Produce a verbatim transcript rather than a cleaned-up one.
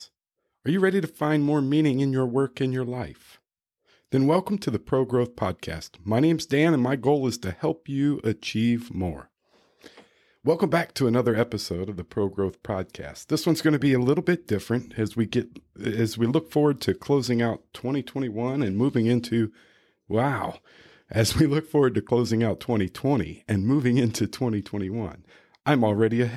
Are you ready to find more meaning in your work and your life? Then welcome to the Pro Growth Podcast. My name's Dan, and my goal is to help you achieve more. Welcome back to another episode of the Pro Growth Podcast. This one's going to be a little bit different as we get as we look forward to closing out twenty twenty-one and moving into, wow, as we look forward to closing out twenty twenty and moving into twenty twenty-one. I'm already